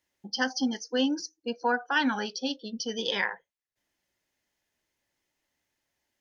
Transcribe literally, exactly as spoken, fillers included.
and testing its wings before finally taking to the air.